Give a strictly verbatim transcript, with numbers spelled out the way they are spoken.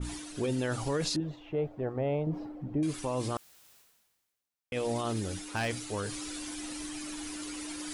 When their horses shake their manes, dew falls on, hail on the high fort.